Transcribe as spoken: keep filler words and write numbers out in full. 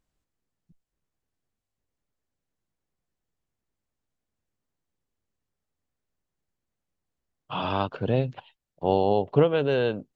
아, 그래? 어, 그러면은